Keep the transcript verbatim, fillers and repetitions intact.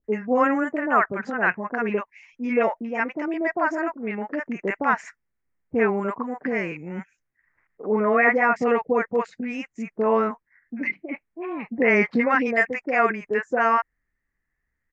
es bueno un entrenador personal, Juan Camilo, y, lo, y a mí también me pasa lo mismo que a ti te pasa, que uno como que, uno ve allá solo cuerpos fits y todo. De hecho, imagínate que ahorita estaba